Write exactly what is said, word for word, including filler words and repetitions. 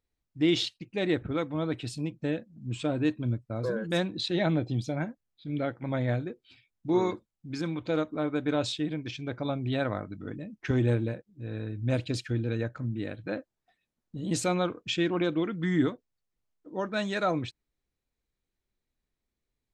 değişiklikler yapıyorlar. Buna da kesinlikle müsaade etmemek lazım. Evet. Ben şeyi anlatayım sana. Şimdi aklıma geldi. Hı. Bu bizim bu taraflarda biraz şehrin dışında kalan bir yer vardı böyle. Köylerle, e, merkez köylere yakın bir yerde. İnsanlar şehir oraya doğru büyüyor. Oradan yer almış.